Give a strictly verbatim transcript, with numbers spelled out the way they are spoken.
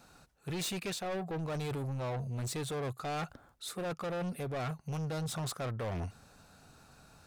ऋषिकेशआव गंगानि रुगुङाव मोनसे जर'खा चूड़ाकरण एबा मुंडन संस्कार दं।